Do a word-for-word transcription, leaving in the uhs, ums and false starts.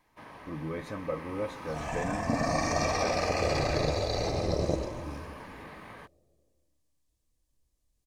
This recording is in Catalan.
Produeixen verdures que es venen